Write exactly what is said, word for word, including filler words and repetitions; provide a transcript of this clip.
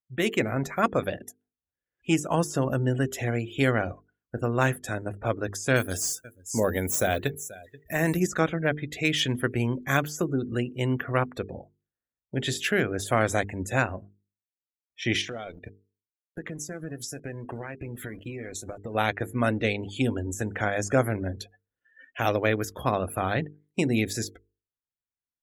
bacon on top of it. He's also a military hero with a lifetime of public service, Morgan said, and he's got a reputation for being absolutely incorruptible, which is true as far as I can tell. She shrugged. The Conservatives have been griping for years about the lack of mundane humans in Kaya's government. Holloway was qualified. He leaves his